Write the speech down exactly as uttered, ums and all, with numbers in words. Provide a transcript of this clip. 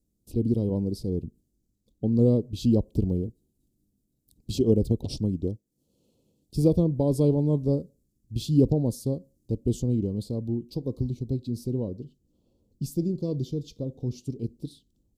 Sevgili hayvanları severim. Onlara bir şey yaptırmayı, bir şey öğretmek hoşuma gidiyor. Ki zaten bazı hayvanlar da bir şey yapamazsa depresyona giriyor. Mesela bu çok akıllı köpek cinsleri vardır. İstediğin kadar dışarı çıkar, koştur, ettir.